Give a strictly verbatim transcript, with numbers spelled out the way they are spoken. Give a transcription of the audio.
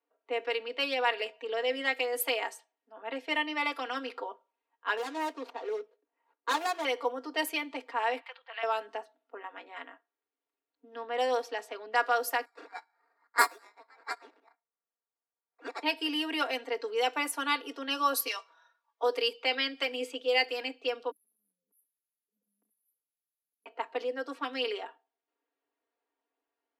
te permite llevar el estilo de vida que deseas, no me refiero a nivel económico, háblame de tu salud, háblame de cómo tú te sientes cada vez que tú te levantas por la mañana. Número dos, la segunda pausa activa. ¿Tienes equilibrio entre tu vida personal y tu negocio? O tristemente ni siquiera tienes tiempo. ¿Estás perdiendo tu familia?